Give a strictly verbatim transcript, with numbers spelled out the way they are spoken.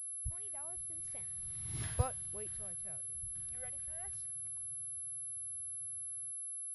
twenty dollars to the cent. But wait till I tell you. You ready for this?